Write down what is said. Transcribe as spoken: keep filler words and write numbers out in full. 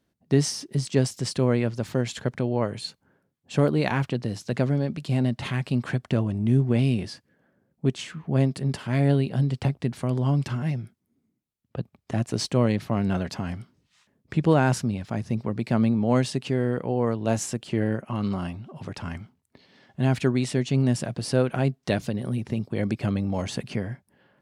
This is just the story of the first crypto wars. Shortly after this, the government began attacking crypto in new ways, which went entirely undetected for a long time. But that's a story for another time. People ask me if I think we're becoming more secure or less secure online over time. And after researching this episode, I definitely think we are becoming more secure.